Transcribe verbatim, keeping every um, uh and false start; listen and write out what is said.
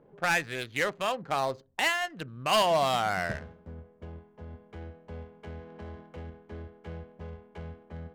prizes, your phone calls, and more.